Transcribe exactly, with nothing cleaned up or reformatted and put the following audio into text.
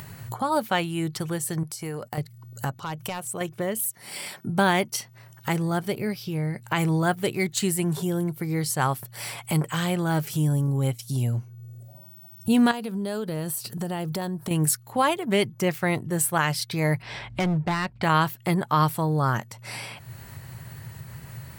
qualify you to listen to a, a podcast like this, but I love that you're here. I love that you're choosing healing for yourself, and I love healing with you. You might have noticed that I've done things quite a bit different this last year and backed off an awful lot.